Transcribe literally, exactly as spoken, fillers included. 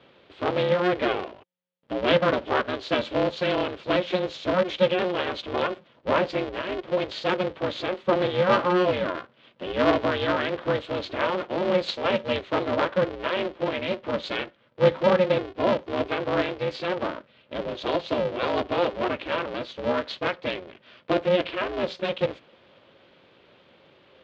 from a year ago. The Labor Department says wholesale inflation surged again last month, rising nine point seven percent from a year earlier. The year-over-year increase was down only slightly from the record nine point eight percent recorded in both November and December. It was also well above what economists were expecting. But the economists think inflation